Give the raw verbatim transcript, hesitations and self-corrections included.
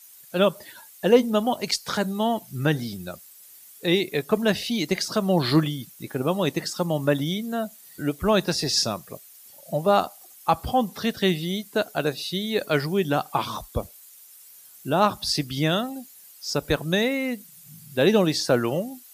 Alors, elle a une maman extrêmement maligne. Et comme la fille est extrêmement jolie et que la maman est extrêmement maligne, le plan est assez simple. On va apprendre très très vite à la fille à jouer de la harpe. La harpe, c'est bien, ça permet d'aller dans les salons